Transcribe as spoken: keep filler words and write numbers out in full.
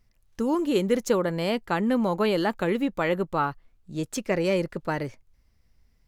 தூங்கி எந்திரிச்ச உடனே கண்ணு முகம் எல்லாம் கழுவி பழகுப்பா, எச்சிக் கறையா இருக்கு பாரு.